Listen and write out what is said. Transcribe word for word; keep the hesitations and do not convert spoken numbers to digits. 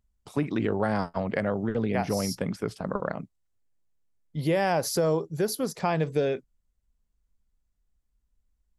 completely around and are really yes. enjoying things this time around. Yeah, so this was kind of the